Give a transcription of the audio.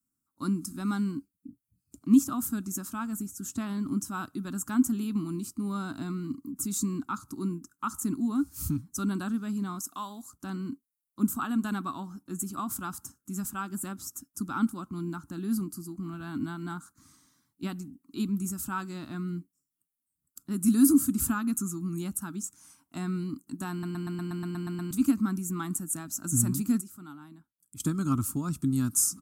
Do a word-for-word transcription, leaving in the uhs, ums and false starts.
Und wenn man nicht aufhört, diese Frage sich zu stellen, und zwar über das ganze Leben und nicht nur ähm, zwischen acht und achtzehn Uhr, hm. sondern darüber hinaus auch, dann und vor allem dann aber auch sich aufrafft, diese Frage selbst zu beantworten und nach der Lösung zu suchen oder na, nach, ja, die, eben diese Frage, ähm, die Lösung für die Frage zu suchen, jetzt habe ich es, ähm, dann entwickelt man diesen Mindset selbst. Also mhm. es entwickelt sich von alleine. Ich stelle mir gerade vor, ich bin jetzt